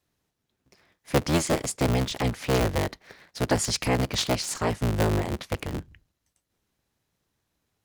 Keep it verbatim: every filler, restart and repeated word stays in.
Für diese ist der Mensch ein Fehlwirt, so dass sich keine geschlechtsreifen Würmer entwickeln.